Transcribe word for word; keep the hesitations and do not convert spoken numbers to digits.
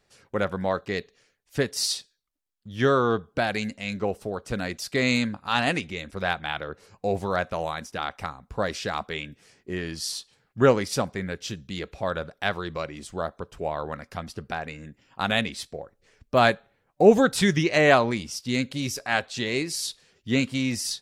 whatever market fits your betting angle for tonight's game, on any game for that matter, over at the lines dot com. Price shopping is really something that should be a part of everybody's repertoire when it comes to betting on any sport. But over to the A L East, Yankees at Jays. Yankees